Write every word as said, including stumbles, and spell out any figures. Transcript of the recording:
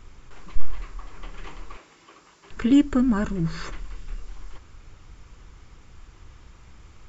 клипы марув